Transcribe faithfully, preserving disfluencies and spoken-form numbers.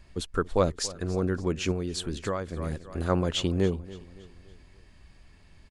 was perplexed and wondered what Julius was driving at and how much he knew.